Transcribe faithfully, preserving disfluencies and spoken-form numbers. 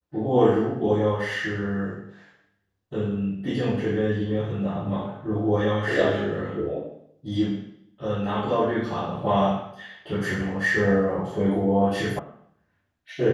不过如果要是，嗯，毕竟这边移民很难嘛，如果要是的，是的，移呃，拿不到绿卡的话，就只能是回国去